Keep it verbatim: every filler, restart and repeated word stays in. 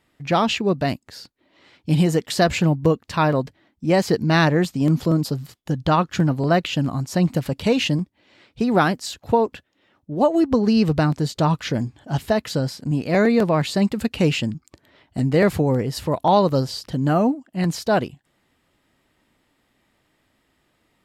Joshua Banks, in his exceptional book titled Yes, It Matters, The Influence of the Doctrine of Election on Sanctification, he writes, quote, "What we believe about this doctrine affects us in the area of our sanctification, and therefore is for all of us to know and study."